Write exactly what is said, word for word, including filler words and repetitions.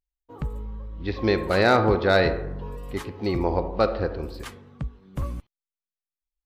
जिसमें बयां हो जाए कि कितनी मोहब्बत है तुमसे।